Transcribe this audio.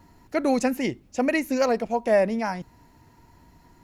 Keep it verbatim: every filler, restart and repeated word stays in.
ก็ดูฉันสิฉันไม่ได้ซื้ออะไรก็เพราะแกนี่ไง